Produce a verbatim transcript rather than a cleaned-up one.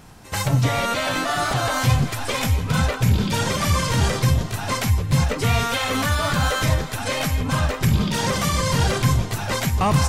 आप